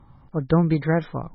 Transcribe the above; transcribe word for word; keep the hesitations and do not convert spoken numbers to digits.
Oh, don't be dreadful.